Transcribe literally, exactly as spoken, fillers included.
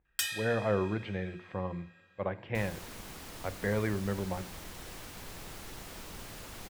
where I originated from, but I can't. I barely remember my